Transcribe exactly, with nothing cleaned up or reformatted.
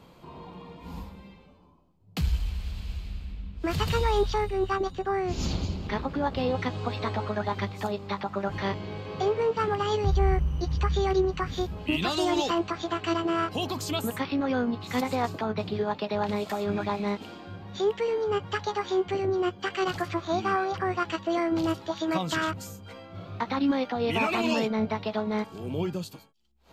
まさかの炎将軍が滅亡。河北は慶を確保したところが勝つといったところか。援軍がもらえる以上、いち都市よりに都市、に都市よりさん都市だからな。報告します。昔のように力で圧倒できるわけではないというのがな。シンプルになったけどシンプルになったからこそ兵が多い方が勝つようになってしまった。当たり前といえば当たり前なんだけどな。思い出した。